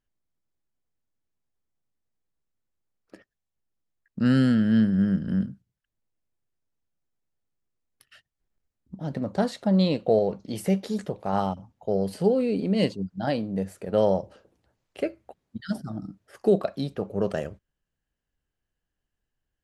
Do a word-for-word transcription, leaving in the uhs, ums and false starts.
うんうんうんうん。まあでも確かに、こう、遺跡とか、こう、そういうイメージはないんですけど、結構皆さん、福岡いいところだよ。